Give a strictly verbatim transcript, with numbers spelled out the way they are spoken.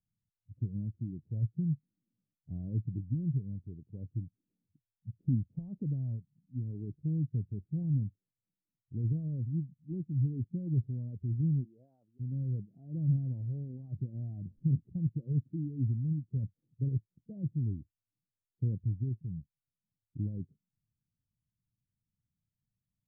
to answer your question, uh, or to begin to answer the question, to talk about, you know, reports of performance. Lazaro, if you've listened to this show before, I presume that you have, you'll know that I don't have a whole lot to add when it comes to O T As and minicamp, but especially for a position like